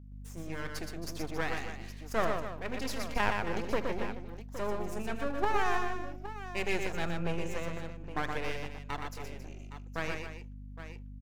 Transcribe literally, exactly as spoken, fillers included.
to boost your brand. So let me just recap really quickly. So reason number one, it is an amazing marketing opportunity, right?